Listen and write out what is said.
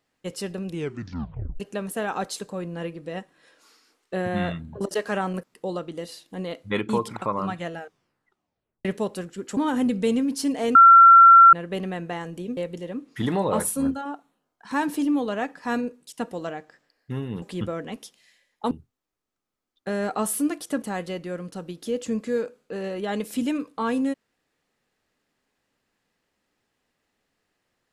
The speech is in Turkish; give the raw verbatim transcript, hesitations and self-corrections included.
geçirdim diyebilirim. Özellikle mesela açlık oyunları gibi. Ee, Hmm. Alacakaranlık olabilir. Hani Harry ilk Potter aklıma falan. gelen. Harry Potter çok ama hani benim için en benim en beğendiğim diyebilirim. Film olarak mı? Aslında hem film olarak hem kitap olarak Hmm. çok iyi bir örnek. Ama e, aslında kitap tercih ediyorum tabii ki. Çünkü e, yani film aynı